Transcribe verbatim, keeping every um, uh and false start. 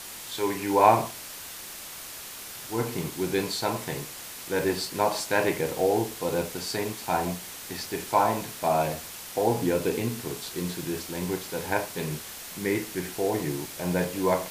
So you are working within something that is not static at all, but at the same time is defined by all the other inputs into this language that have been made before you, and that you are